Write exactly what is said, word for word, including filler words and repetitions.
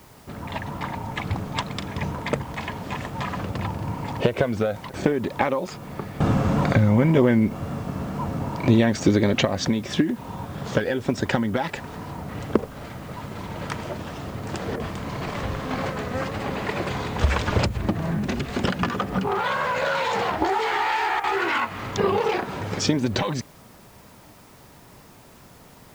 Here comes the third adult. I wonder when the youngsters are going to try to sneak through. But elephants are coming back. It seems the dogs